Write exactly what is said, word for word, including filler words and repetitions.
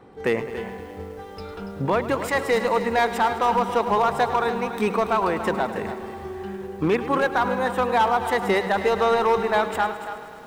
বৈঠক শেষে অধিনায়ক শান্ত অবশ্য খোলাসা করেননি কি কথা হয়েছে তাতে। মিরপুরে তামিমের সঙ্গে আলাপ শেষে জাতীয় দলের অধিনায়ক শান্ত